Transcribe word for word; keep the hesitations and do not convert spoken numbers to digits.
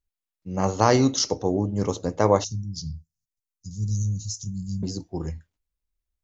"Nazajutrz po południu rozpętała się burza, a woda lała się strumieniami z góry."